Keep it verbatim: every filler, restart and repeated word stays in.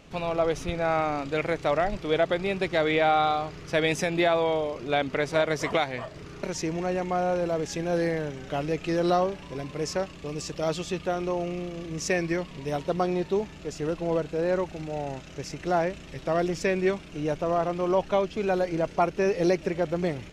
Cuando la vecina del restaurante estuviera pendiente que había, se había incendiado la empresa de reciclaje. Recibimos una llamada de la vecina del alcalde aquí del lado, de la empresa, donde se estaba suscitando un incendio de alta magnitud que sirve como vertedero, como reciclaje. Estaba el incendio y ya estaba agarrando los cauchos y la, y la parte eléctrica también.